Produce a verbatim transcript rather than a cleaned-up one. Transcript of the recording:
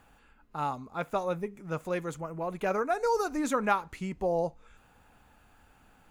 Um, I felt I think the flavors went well together, and I know that these are not people